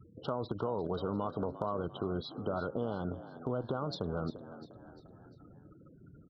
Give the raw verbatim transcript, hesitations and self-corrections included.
Charles de Gaulle was a remarkable father to his daughter Anne, who had Down syndrome.